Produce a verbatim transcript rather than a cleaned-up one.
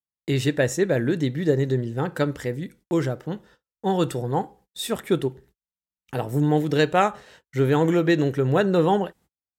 Et j'ai passé bah, le début d'année deux mille vingt comme prévu au Japon en retournant sur Kyoto. Alors vous ne m'en voudrez pas, je vais englober donc le mois de novembre